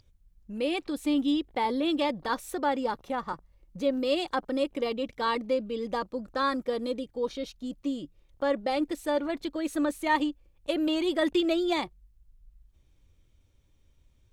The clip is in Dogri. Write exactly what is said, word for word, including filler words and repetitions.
में तुसें गी पैह्लें गै दस बारी आखेआ हा जे में अपने क्रैडिट कार्ड दे बिल दा भुगतान करने दी कोशश कीती पर बैंक सर्वर च कोई समस्या ही। एह् मेरी गलती नेईं ऐ!